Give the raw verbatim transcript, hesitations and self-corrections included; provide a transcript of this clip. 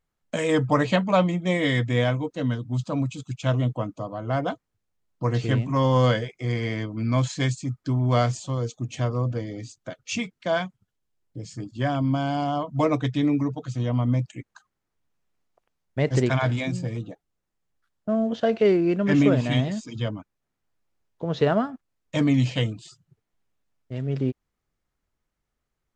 Eh, por ejemplo, a mí de, de algo que me gusta mucho escuchar en cuanto a balada, por Sí. ejemplo, eh, eh, no sé si tú has o- escuchado de esta chica que se llama, bueno, que tiene un grupo que se llama Metric, es Metric. Mm, canadiense ella, no, sabes que no me Emily suena, Hayes ¿eh? se llama, ¿Cómo se llama? Emily Hayes. Emily.